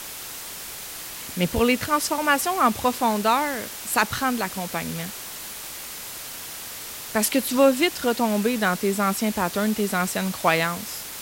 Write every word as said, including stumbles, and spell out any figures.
Mais pour les transformations en profondeur, ça prend de l'accompagnement. Parce que tu vas vite retomber dans tes anciens patterns, tes anciennes croyances.